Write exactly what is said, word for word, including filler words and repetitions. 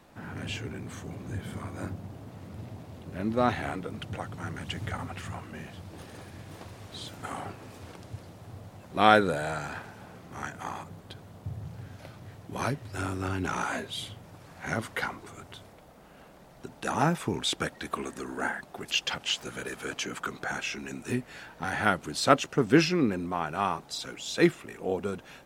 I should inform thee, father. Lend thy hand and pluck my magic garment from me. So. Lie there, my art. Wipe thou thine eyes. Have comfort. The direful spectacle of the rack, which touched the very virtue of compassion in thee, I have with such provision in mine art so safely ordered,